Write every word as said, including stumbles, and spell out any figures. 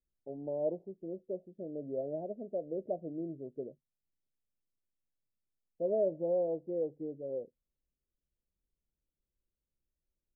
هم معروف السيناريست بتوع السوشيال ميديا، يعني عارف انت بيطلع في الميمز وكده. تمام تمام، اوكي اوكي تمام.